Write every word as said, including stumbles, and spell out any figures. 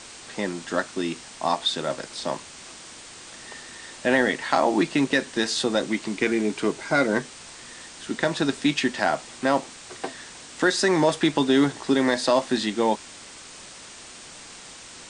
pin directly opposite of it. So at any rate, how we can get this so that we can get it into a pattern is we come to the feature tab. Now, first thing most people do, including myself, is you go